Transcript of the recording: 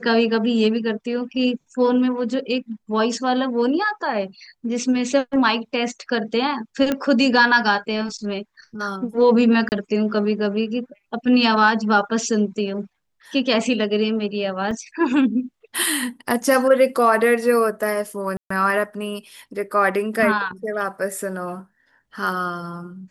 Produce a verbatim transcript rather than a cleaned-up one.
कभी कभी ये भी करती हूँ कि फोन में वो जो एक वॉइस वाला वो नहीं आता है जिसमें से माइक टेस्ट करते हैं फिर खुद ही गाना गाते हैं उसमें। हाँ। वो भी मैं करती हूँ कभी कभी कि अपनी आवाज वापस सुनती हूँ कि कैसी लग रही है मेरी आवाज। अच्छा, वो रिकॉर्डर जो होता है फोन में, और अपनी रिकॉर्डिंग करके हाँ। उसे वापस सुनो। हाँ।